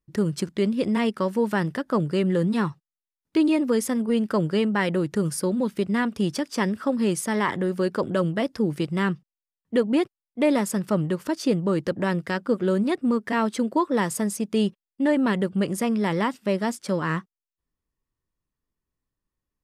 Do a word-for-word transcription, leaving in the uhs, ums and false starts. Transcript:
thưởng trực tuyến hiện nay có vô vàn các cổng game lớn nhỏ. Tuy nhiên với Sunwin, cổng game bài đổi thưởng số một Việt Nam thì chắc chắn không hề xa lạ đối với cộng đồng bet thủ Việt Nam. Được biết, đây là sản phẩm được phát triển bởi tập đoàn cá cược lớn nhất Macau Trung Quốc là Sun City, nơi mà được mệnh danh là Las Vegas châu Á.